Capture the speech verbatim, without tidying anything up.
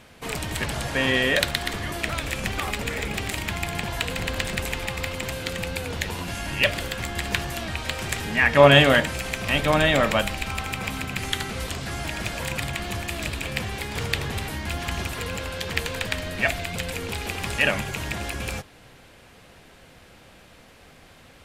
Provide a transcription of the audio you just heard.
Este... Yep. Not going anywhere. Ain't going anywhere, bud. Yep. Hit him.